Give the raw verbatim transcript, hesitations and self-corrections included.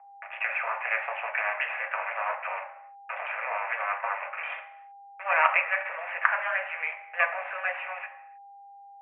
Indication intéressante sur le cannabis et t'as envie d'en avoir potentiellement envie d'en avoir un peu plus. Voilà, exactement, c'est très bien résumé. La consommation...